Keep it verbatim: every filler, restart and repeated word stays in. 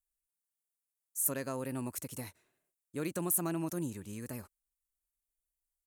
それが俺の目的で頼朝様のもとにいる理由だよ。